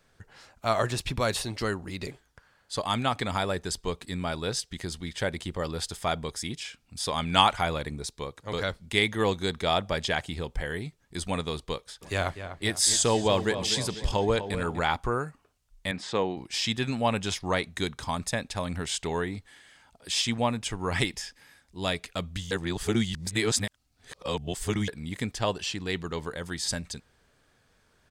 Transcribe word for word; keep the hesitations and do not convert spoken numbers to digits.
uh, are just people I just enjoy reading. So I'm not going to highlight this book in my list because we tried to keep our list to five books each. So I'm not highlighting this book. Okay. But Gay Girl, Good God by Jackie Hill Perry is one of those books. Yeah. yeah. It's, yeah. it's so, so well written. Well She's a poet, poet and a rapper. And so she didn't want to just write good content telling her story. She wanted to write like a real and you can tell that she labored over every sentence.